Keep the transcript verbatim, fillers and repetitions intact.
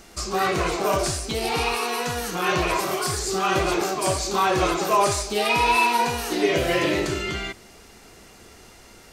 My lunchbox, yeah. My lunchbox, my lunchbox, my lunchbox, yeah. Yeah.